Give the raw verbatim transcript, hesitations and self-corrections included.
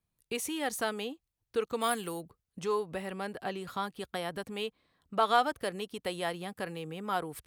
اسی عرصہ میں ترکمان لوگ جو بہرمند علی خاں کی قیادت میں بغاوت کرنے کی تیاریاں کرنے میں معروف تھے۔